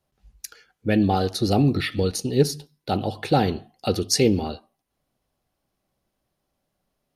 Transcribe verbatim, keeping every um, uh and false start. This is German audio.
Wenn mal zusammengeschmolzen ist, dann auch klein, also zehnmal.